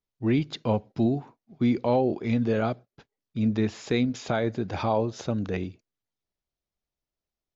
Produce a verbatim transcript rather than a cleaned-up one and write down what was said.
Rich or poor, we all ended up in the same-sized house someday.